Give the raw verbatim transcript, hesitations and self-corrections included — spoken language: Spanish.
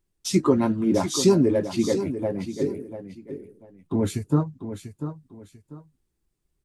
Sí, con admiración de la chica que está en este. ¿Cómo es esto? ¿Cómo es esto? ¿Cómo es esto?